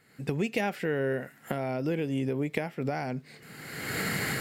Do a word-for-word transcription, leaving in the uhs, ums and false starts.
the week after, uh, literally the week after that,